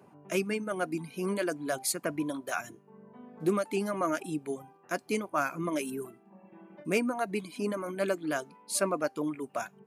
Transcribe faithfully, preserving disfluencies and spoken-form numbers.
ay may mga binhing nalaglag sa tabi ng daan. Dumating ang mga ibon at tinuka ang mga iyon. May mga binhi namang nalaglag sa mabatong lupa.